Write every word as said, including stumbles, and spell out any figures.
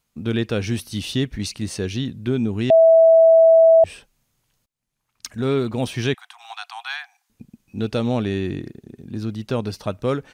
de l'état justifié puisqu'il s'agit de nourrir le grand sujet que tout le monde attendait, notamment les, les auditeurs de Stratpol,